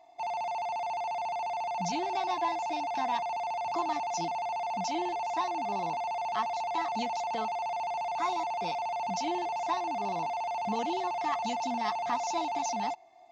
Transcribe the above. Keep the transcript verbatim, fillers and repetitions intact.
じゅうななばん線から小町じゅうさんごう秋田行きとはやてじゅうさんごう盛岡行きが発車いたします。